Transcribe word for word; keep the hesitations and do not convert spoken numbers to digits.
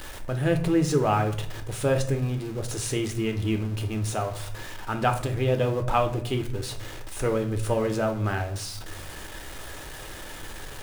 When Hercules arrived, the first thing he did was to seize the inhuman king himself, and after he had overpowered the keepers, throw him before his own mares.